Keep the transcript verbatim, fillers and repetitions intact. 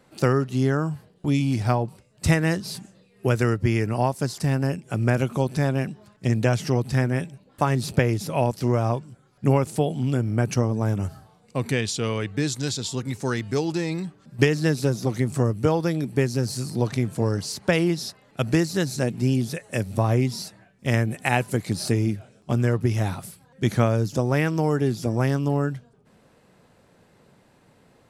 third year. We help tenants, whether it be an office tenant, a medical tenant, industrial tenant, find space all throughout North Fulton and Metro Atlanta. Okay, so a business that's looking for a building. Business that's looking for a building. Business that's looking for a space. A business that needs advice and advocacy on their behalf, because the landlord is the landlord.